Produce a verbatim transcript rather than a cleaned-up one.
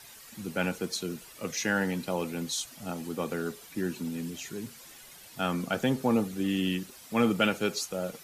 the benefits of, of sharing intelligence uh, with other peers in the industry. Um, I think one of the one of the benefits that